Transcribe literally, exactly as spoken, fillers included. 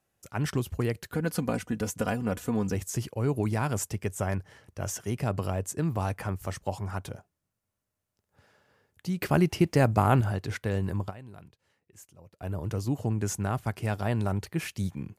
Anschlussprojekt könne zum Beispiel das dreihundertfünfundsechzig Euro Jahresticket sein, das Reker bereits im Wahlkampf versprochen hatte. Die Qualität der Bahnhaltestellen im Rheinland ist laut einer Untersuchung des Nahverkehr Rheinland gestiegen.